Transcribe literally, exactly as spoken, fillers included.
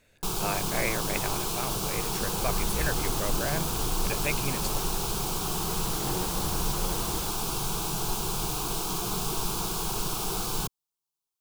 I may or may not have found a way to trick Bucket's interview program into thinking it's...